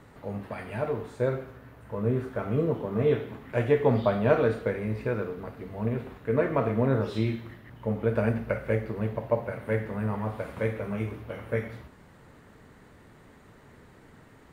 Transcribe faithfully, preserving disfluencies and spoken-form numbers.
acompañarlos, ser con ellos camino, con ellos. Hay que acompañar la experiencia de los matrimonios, porque no hay matrimonios así completamente perfectos, no hay papá perfecto, no hay mamá perfecta, no hay hijos perfectos.